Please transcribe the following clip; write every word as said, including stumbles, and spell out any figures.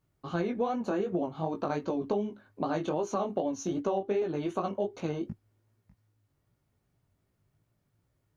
喺灣仔皇后大道東買咗三磅士多啤梨返屋企。